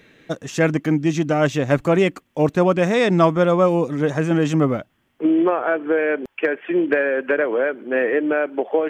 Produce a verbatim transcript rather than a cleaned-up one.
شردکن دیجی داعش هفکاری یک ارتباط هی نوبره و حزن رژیم به ما از کسین دروه اما بخوش